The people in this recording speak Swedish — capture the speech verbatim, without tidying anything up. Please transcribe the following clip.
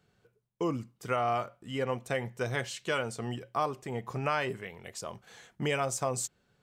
ultra genomtänkte härskaren som allting är conniving liksom. Medan hans